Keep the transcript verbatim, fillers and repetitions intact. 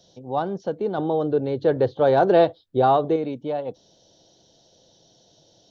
ಒಂದ್ಸತಿ ನಮ್ಮ ಒಂದು ನೇಚರ್ ಡಿಸ್ಟ್ರಾಯ್ ಆದ್ರೆ ಯಾವುದೇ ರೀತಿಯ